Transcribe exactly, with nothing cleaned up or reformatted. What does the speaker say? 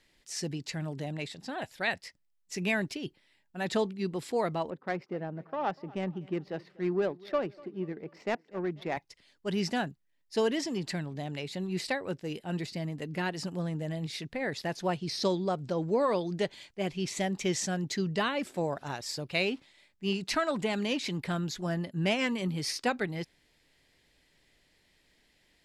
It's of eternal damnation. It's not a threat. It's a guarantee. When I told you before about what Christ did on the cross, again, he gives us free will, choice to either accept or reject what he's done. So it isn't eternal damnation. You start with the understanding that God isn't willing that any should perish. That's why he so loved the world that he sent his son to die for us, okay? The eternal damnation comes when man in his stubbornness